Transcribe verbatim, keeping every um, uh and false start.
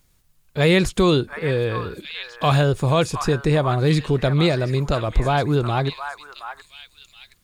reelt stod øh, og havde forholdt sig til, at det her var en risiko, der mere eller mindre var på vej ud af markedet.